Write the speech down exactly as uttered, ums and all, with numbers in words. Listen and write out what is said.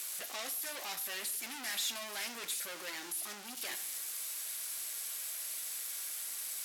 It also offers international language programs on weekends.